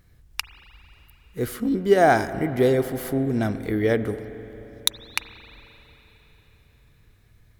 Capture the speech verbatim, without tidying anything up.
Efunu bi a ne dua yɛ fufuw nam ewia do.